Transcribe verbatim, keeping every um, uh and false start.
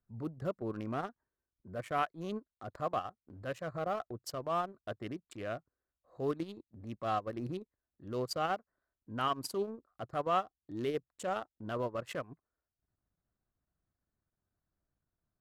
बुद्धपूर्णिमा, दशाईन् अथवा दशहरा उत्सवान् अतिरिच्य होली, दीपावलिः, लोसार्, नाम्सूङ्ग् अथवा लेप्चा नववर्षं